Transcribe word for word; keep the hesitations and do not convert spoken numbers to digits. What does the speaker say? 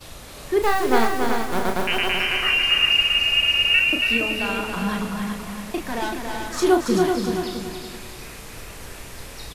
普段は気温があまりから白くなる